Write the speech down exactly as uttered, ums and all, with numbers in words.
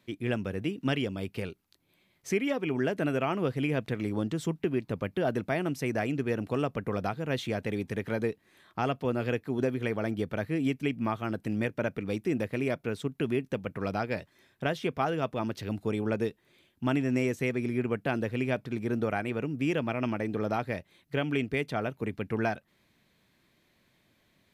Ilamparithi Maria Michael. சிரியாவில் உள்ள தனது ராணுவ ஹெலிகாப்டரில் ஒன்று சுட்டு வீழ்த்தப்பட்டு அதில் பயணம் செய்த ஐந்து பேரும் கொல்லப்பட்டுள்ளதாக ரஷ்யா தெரிவித்திருக்கிறது. அலப்போ நகருக்கு உதவிகளை வழங்கிய பிறகு இத்லிப் மாகாணத்தின் மேற்பரப்பில் வைத்து இந்த ஹெலிகாப்டர் சுட்டு வீழ்த்தப்பட்டுள்ளதாக ரஷ்ய பாதுகாப்பு அமைச்சகம் கூறியுள்ளது. மனிதநேய சேவையில் ஈடுபட்ட அந்த ஹெலிகாப்டரில் இருந்தோர் அனைவரும் வீர மரணம் அடைந்துள்ளதாக கிரெம்ளின் பேச்சாளர் குறிப்பிட்டுள்ளார்.